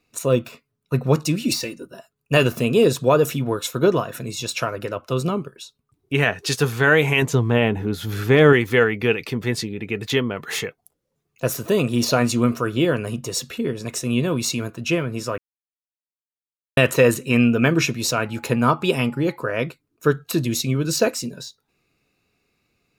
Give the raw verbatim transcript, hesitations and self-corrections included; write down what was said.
It's like, like, what do you say to that? Now, the thing is, what if he works for Good Life and he's just trying to get up those numbers? Yeah, just a very handsome man who's very, very good at convincing you to get a gym membership. That's the thing. He signs you in for a year and then he disappears. Next thing you know, you see him at the gym and he's like, that says in the membership you signed, you cannot be angry at Greg for seducing you with his sexiness.